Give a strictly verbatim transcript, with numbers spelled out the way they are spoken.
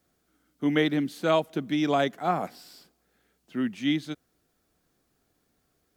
who made himself to be like us through Jesus.